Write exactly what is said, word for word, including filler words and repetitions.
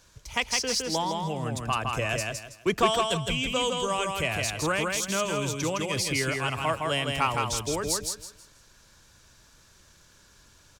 Texas, Texas Longhorns, Longhorns podcast. podcast. We call, we call it the Bevo broadcast. broadcast. Greg, Greg Snows joining us here on Heartland, Heartland College, College Sports. Sports.